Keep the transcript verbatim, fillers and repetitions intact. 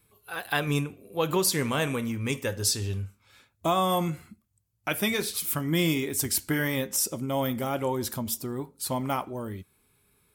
I, I mean, what goes through your mind when you make that decision? Um, I think it's, for me, it's experience of knowing God always comes through. So I'm not worried.